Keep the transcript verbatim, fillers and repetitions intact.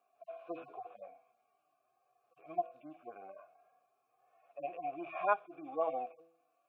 physical thing. It's much deeper than that. And, and we have to be willing